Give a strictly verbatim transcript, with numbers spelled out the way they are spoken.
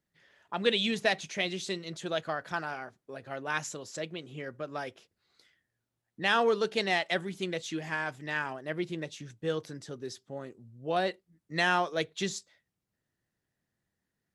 I'm going to use that to transition into like our kind of like our last little segment here. But like now we're looking at everything that you have now and everything that you've built until this point. What now, like just